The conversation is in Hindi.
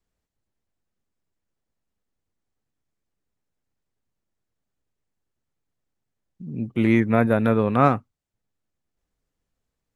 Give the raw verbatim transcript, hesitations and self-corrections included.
प्लीज ना, जाने दो ना।